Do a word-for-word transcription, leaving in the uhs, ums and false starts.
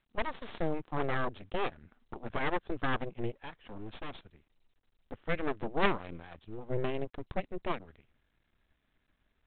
Let us assume for a marriage again, but without its involving any actual necessity. The freedom of the will, I imagine, will remain in complete integrity.